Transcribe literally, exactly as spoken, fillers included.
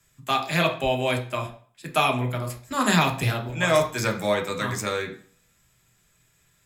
Mutta helppoa voittoa. Sitten aamulla katsot, no nehän otti helpon voiton. Ne otti sen voiton, toki no. Se oli...